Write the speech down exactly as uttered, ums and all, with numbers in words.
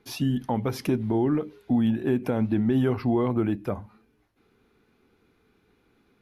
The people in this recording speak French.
aussi en basket-ball où il est un des meilleurs joueurs de l'État.